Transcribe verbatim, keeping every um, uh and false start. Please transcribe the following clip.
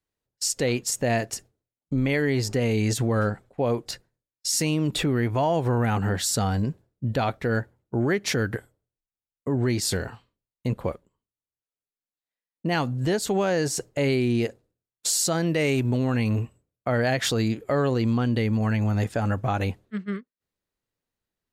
states that Mary's days were, quote, seemed to revolve around her son, Doctor Richard Reeser, end quote. Now, this was a Sunday morning, or actually early Monday morning when they found her body. Mm-hmm.